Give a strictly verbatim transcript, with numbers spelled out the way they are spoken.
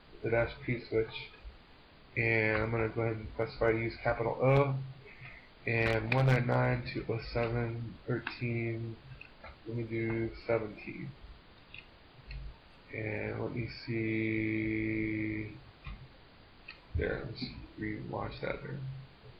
the dash P switch, and I'm going to go ahead and specify to use capital O, and one ninety-nine dot two oh seven dot thirteen, let me do seventeen, and let me see, there, let's rewatch that there.